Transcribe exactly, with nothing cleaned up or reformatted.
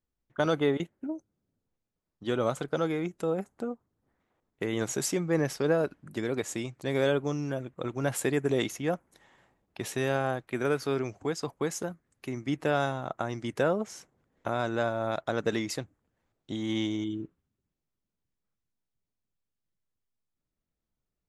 cercano que he visto, yo lo más cercano que he visto de esto, eh, y no sé si en Venezuela, yo creo que sí, tiene que haber algún, al- alguna serie televisiva que sea, que trate sobre un juez o jueza que invita a invitados a la, a la televisión. Y